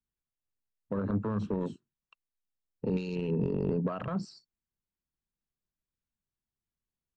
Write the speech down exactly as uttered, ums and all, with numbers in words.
Por ejemplo, en sus eh, barras.